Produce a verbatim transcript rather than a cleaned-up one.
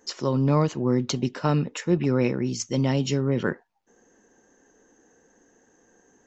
flow northward to become tributaries the Niger River.